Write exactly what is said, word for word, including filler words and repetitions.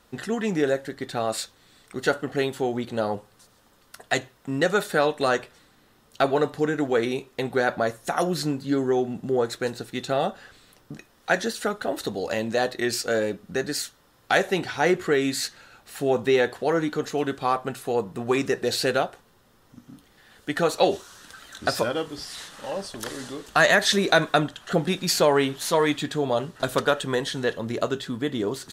including the electric guitars, which I've been playing for a week now, I never felt like I want to put it away and grab my thousand euro more expensive guitar. I just felt comfortable, and that is, uh, that is, I think, high praise for their quality control department, for the way that they're set up. Because, oh, the setup is also very good. I actually, I'm, I'm completely sorry, sorry to Thomann. I forgot to mention that on the other two videos.